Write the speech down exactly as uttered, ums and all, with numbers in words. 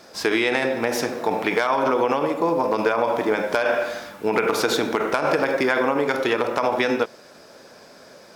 Se vienen meses complicados en lo económico, donde vamos a experimentar un retroceso importante en la actividad económica. Esto ya lo estamos viendo.